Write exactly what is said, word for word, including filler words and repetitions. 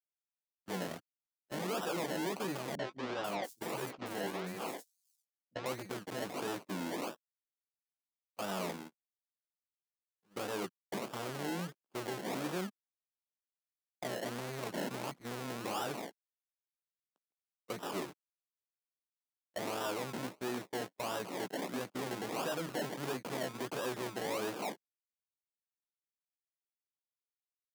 you know. And look, I mean, I'm looking at the, uh, the there was a big penetration, um, but it was timely for this reason, and, and you know, that's not human life. Let's see. Uh, one, two, three, four, five, six, you have to go to the seventh entry they can to get to Ezra Boys.